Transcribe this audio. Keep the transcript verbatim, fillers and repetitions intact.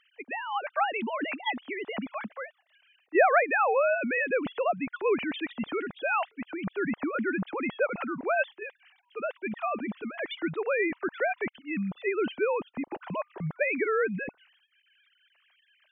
Like now on a Friday morning, I'm curious Andy Farnsworth. Yeah, right now, uh, man, we still have the closure sixty-two hundred south between thirty-two hundred and twenty-seven hundred west, and so that's been causing some extra delay for traffic in Taylorsville as people come up from Bangor and then